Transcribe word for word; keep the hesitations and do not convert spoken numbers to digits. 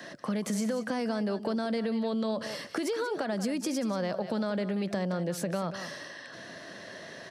これ辻堂海岸で行われるもの、くじはんからじゅういちじまで行われるみたいなんですが、